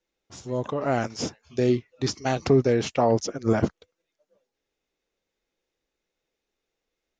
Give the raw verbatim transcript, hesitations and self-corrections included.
Worker ants. They dismantled their stalls and left.